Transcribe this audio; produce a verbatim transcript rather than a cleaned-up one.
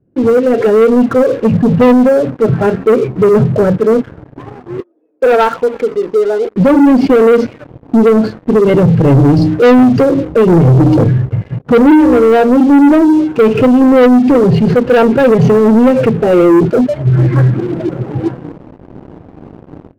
nivel académico estupendo por parte de los cuatro trabajos que se llevan dos menciones y dos primeros premios, Edito e Inédito. Con una novedad muy linda, que es que el Inédito nos hizo trampa y hace unos días que está Edito.